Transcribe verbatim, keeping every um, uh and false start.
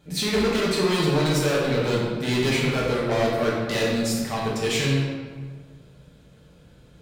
So you look at it two ways. One is that, you know, the, the addition of that third wild card deadens the competition.